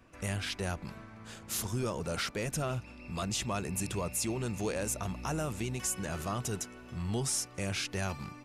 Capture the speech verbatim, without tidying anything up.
Ersterben. Früher oder später, manchmal in Situationen, wo er es am allerwenigsten erwartet, muss er sterben.